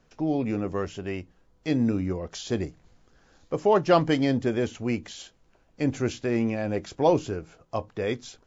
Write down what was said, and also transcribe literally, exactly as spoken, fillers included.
School University in New York City. Before jumping into this week's interesting and explosive updates,